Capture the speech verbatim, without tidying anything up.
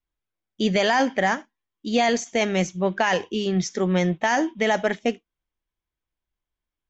i de l'altra hi ha els temes vocal i instrumental de la perfecta